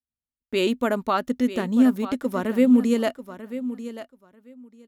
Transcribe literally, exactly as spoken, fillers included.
பேய் படம் பாத்துட்டு தனியா வீட்டுக்கு வரவே முடியல வரவே முடியல வரவே முடியல